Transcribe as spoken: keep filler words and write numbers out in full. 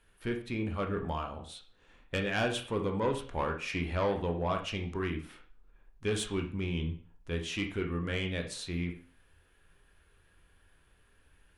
fifteen hundred miles, and as for the most part she held a watching brief, this would mean that she could remain at sea